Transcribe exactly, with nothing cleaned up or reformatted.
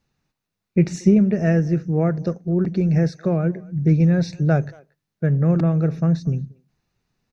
It seemed as if what the old king has called "beginner's luck" were no longer functioning.